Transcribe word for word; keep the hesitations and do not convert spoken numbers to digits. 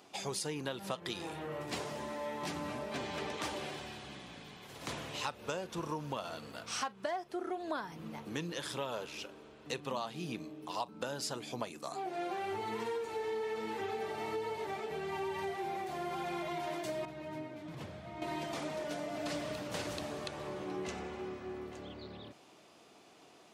حسين الفقيه، حبات الرمان. حبات الرمان من إخراج إبراهيم عباس الحميضة.